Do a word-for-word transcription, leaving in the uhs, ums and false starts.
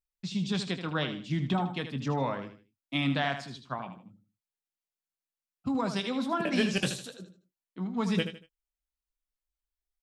You just get the rage. You don't get the joy. And that's his problem. Who was it? It was one of these. Was it?